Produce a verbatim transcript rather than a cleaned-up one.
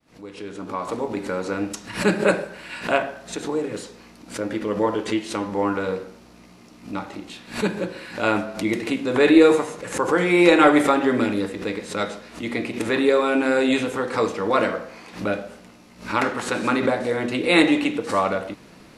Which is impossible because um, uh, it's just the way it is. Some people are born to teach, some are born to not teach. um, you get to keep the video for, for free, and I refund your money if you think it sucks. You can keep the video and uh, use it for a coaster, whatever. But one hundred percent money back guarantee, and you keep the product.